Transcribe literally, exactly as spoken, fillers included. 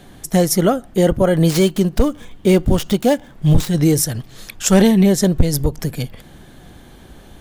স্থায়ী ছিল, এরপরে নিজেই কিন্তু এই পোস্টটিকে মুছে দিয়েছেন, সরিয়ে নিয়েছেন ফেসবুক থেকে।